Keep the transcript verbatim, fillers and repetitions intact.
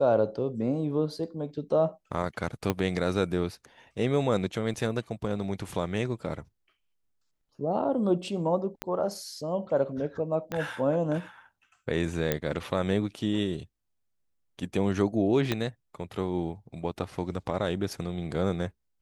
Cara, tô bem. E você, como é que tu tá? Ah, cara, tô bem, graças a Deus. Ei, meu mano, ultimamente você anda acompanhando muito o Flamengo, cara? Claro, meu timão do coração, cara. Como é que eu não acompanho, né? Pois é, cara, o Flamengo que, que tem um jogo hoje, né? Contra o, o Botafogo da Paraíba, se eu não me engano, né?